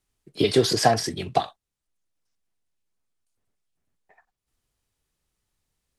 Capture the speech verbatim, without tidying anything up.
也就是三十英镑。